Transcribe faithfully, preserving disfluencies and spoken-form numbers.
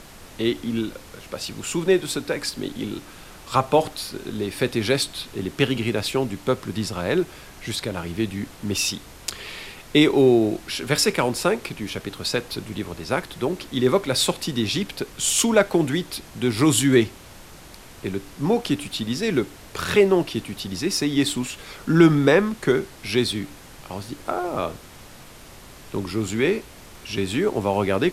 Et il, je ne sais pas si vous vous souvenez de ce texte, mais il rapporte les faits et gestes et les pérégrinations du peuple d'Israël jusqu'à l'arrivée du Messie. Et au verset quarante-cinq du chapitre sept du livre des Actes, donc, il évoque la sortie d'Égypte sous la conduite de Josué. Et le mot qui est utilisé, le prénom qui est utilisé, c'est Yessus, le même que Jésus. Alors on se dit, ah, donc Josué, Jésus, on va regarder